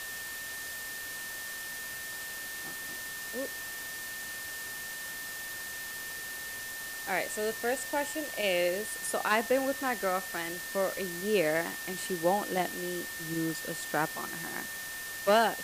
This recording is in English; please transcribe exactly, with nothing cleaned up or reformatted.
Okay. Alright, so the first question is, so I've been with my girlfriend for a year and she won't let me use a strap on her. But